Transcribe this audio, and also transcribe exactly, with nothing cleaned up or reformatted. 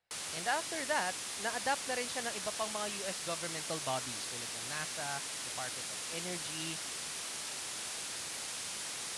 And after that, na-adapt na rin siya ng iba pang mga U S governmental bodies tulad ng NASA, Department of Energy,